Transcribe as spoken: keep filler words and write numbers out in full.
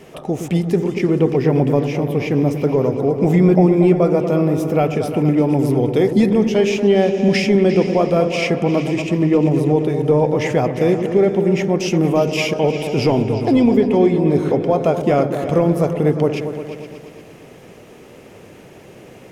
Wpity wróciły do poziomu dwa tysiące osiemnastego roku. Mówimy o niebagatelnej stracie stu milionów złotych. Jednocześnie musimy dokładać ponad dwieście milionów złotych do oświaty, które powinniśmy otrzymywać od rządu. Ja nie mówię tu o innych opłatach, jak prąd, za który płaci